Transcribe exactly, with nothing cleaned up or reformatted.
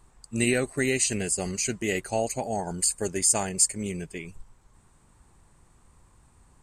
Neo-creationism should be a call to arms for the science community.